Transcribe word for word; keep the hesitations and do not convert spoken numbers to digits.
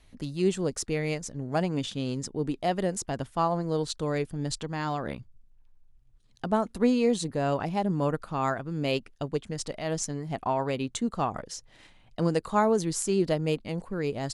The usual experience in running machines will be evidenced by the following little story from Mister Mallory. About three years ago, I had a motor car of a make of which Mister Edison had already two cars, and when the car was received, I made inquiry as